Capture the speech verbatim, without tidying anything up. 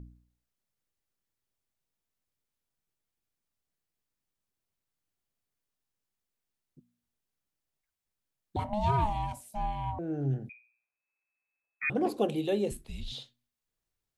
La mía es... mm, vámonos con Lilo y Stitch.